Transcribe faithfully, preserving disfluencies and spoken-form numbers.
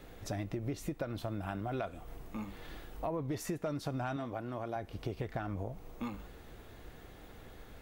चाहिँ त्यो विस्तृत अनुसन्धानमा लाग्यौँ। अब विस्तृत अनुसन्धानमा भन्नु होला कि के के काम हो।